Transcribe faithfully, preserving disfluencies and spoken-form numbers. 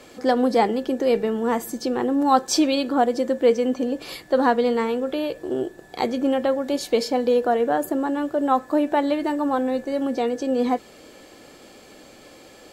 मु जानी किंतु एबे मु आसी माने मु अच्छी भी घरे जेतु प्रेजेंट थी तो भाविले ना गोटे आज दिनटा गोटे स्पेशल डे करवा से न कही पारे भी मन होते मुझे जानी निहाती